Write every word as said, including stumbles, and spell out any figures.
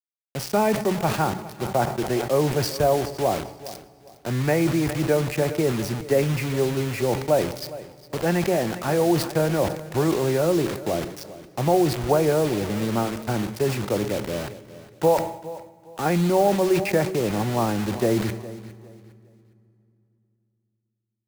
Aside from perhaps the fact that they oversell flights, and maybe if you don't check in there's a danger you'll lose your place, but then again, I always turn up brutally early at flights. I'm always way earlier than the amount of time it says you've got to get there. But I normally check in online the day before.